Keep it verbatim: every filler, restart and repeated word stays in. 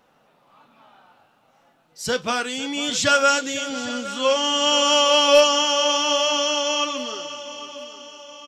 سپری می شود این ظلم